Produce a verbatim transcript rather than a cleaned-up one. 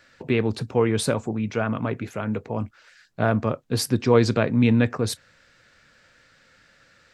be able to pour yourself a wee dram. It might be frowned upon. Um, but it's the joys about me and Nicholas